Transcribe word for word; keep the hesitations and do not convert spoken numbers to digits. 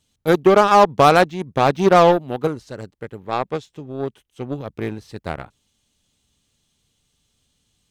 أتھۍ دوران آو بالاجی باجی راو مغل سرحد پٮ۪ٹھ واپس تہٕ ووت ژوۄہ اپریل ستارہ۔